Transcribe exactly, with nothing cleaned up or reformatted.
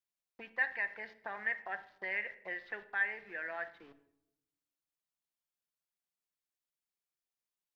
Sospita que aquest home pot ser el seu pare biològic.